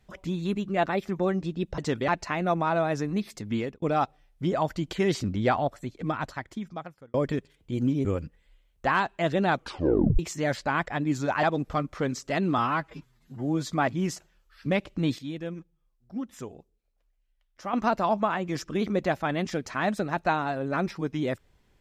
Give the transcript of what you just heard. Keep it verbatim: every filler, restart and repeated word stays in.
diejenigen erreichen wollen, die die Partei normalerweise nicht wählt oder wie auch die Kirchen, die ja auch sich immer attraktiv machen für Leute, die nie würden. Da erinnert ich sehr stark an diese Werbung von Prince Denmark, wo es mal hieß, schmeckt nicht jedem gut so. Trump hatte auch mal ein Gespräch mit der Financial Times und hat da Lunch with the F